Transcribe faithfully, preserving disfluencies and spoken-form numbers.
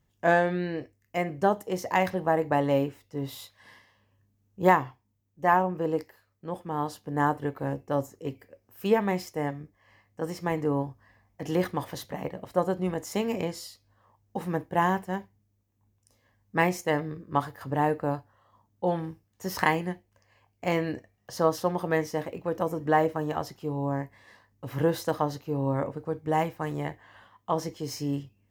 Um, en dat is eigenlijk waar ik bij leef. Dus ja, daarom wil ik nogmaals benadrukken dat ik via mijn stem, dat is mijn doel, het licht mag verspreiden. Of dat het nu met zingen is of met praten. Mijn stem mag ik gebruiken om te schijnen. En zoals sommige mensen zeggen, ik word altijd blij van je als ik je hoor. Of rustig als ik je hoor. Of ik word blij van je als ik je zie.